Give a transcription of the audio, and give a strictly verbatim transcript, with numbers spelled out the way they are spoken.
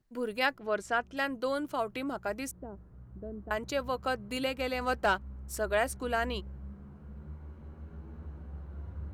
भुरग्यांक वर्सांतल्यान दोन फावटीं म्हाका दिसता, दंताचें वखद दिलें गेलें वता सगळ्या स्कुलांनी.